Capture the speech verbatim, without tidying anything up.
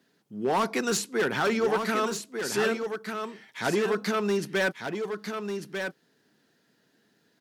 Walk in the Spirit. How do you Walk overcome the Spirit? Sin? How do you overcome? How do you sin? overcome these bad? How do you overcome these bad?